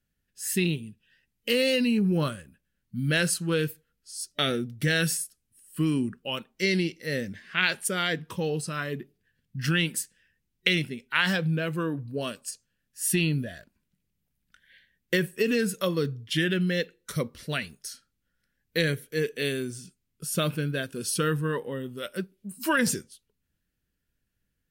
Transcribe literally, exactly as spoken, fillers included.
seen anyone mess with a guest food on any end, hot side, cold side, drinks, anything. I have never once seen that. If it is a legitimate complaint, if it is something that the server or the, for instance,